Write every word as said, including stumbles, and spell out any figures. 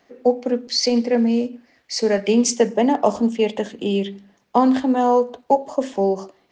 oproepsentrum hê, sodat dienste binne agt en veertig uur aangemeld, opgevolg